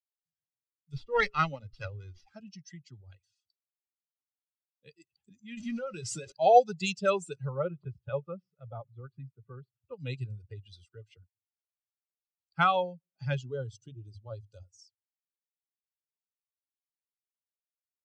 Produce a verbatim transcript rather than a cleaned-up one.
The story I want to tell is, how did you treat your wife? You, you notice that all the details that Herodotus tells us about Xerxes the First don't make it in the pages of Scripture. How Ahasuerus treated his wife does.